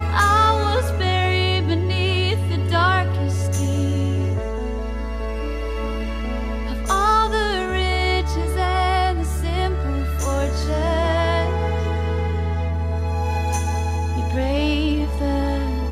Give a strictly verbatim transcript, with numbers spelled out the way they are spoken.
I was buried beneath the darkest deep of all the riches and the simple fortune. You brave the